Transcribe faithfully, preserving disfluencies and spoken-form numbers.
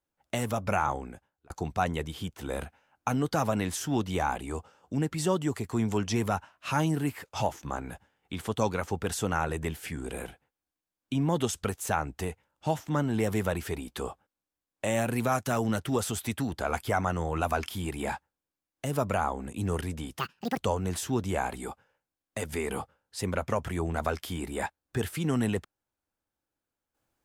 Eva Braun, la compagna di Hitler, annotava nel suo diario un episodio che coinvolgeva Heinrich Hoffmann, il fotografo personale del Führer. In modo sprezzante, Hoffmann le aveva riferito: «È arrivata una tua sostituta, la chiamano la Valchiria». Eva Braun, inorridita, riportò nel suo diario: «È vero, sembra proprio una Valchiria, perfino nelle